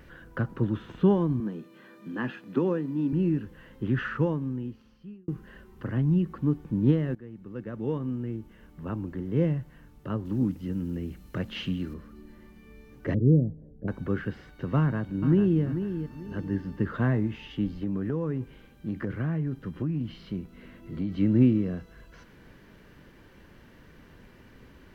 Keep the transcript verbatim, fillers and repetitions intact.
как полусонный наш дольний мир, лишенный сил, проникнут негой благовонной, во мгле полуденный почил. Горе, как божества родные, родные над издыхающей землей играют выси ледяные.